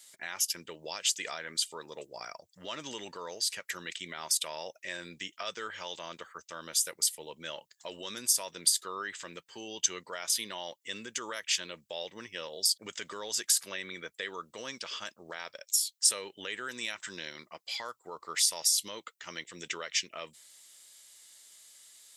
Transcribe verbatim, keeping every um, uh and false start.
asked him to watch the items for a little while. One of the little girls kept her Mickey Mouse doll, and the other held on to her thermos that was full of milk. A woman saw them scurry from the pool to a grassy knoll in the direction of Baldwin Hills, with the girls exclaiming that they were going to hunt rabbits. So later in the afternoon, a park worker saw smoke coming from the direction of